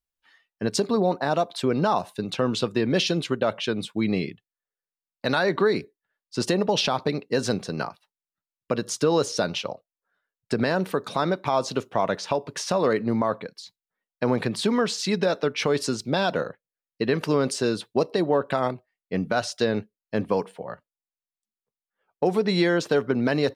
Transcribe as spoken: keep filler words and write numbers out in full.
And it simply won't add up to enough in terms of the emissions reductions we need. And I agree, sustainable shopping isn't enough, but it's still essential. Demand for climate-positive products help accelerate new markets. And when consumers see that their choices matter, it influences what they work on, invest in, and vote for. Over the years, there have been many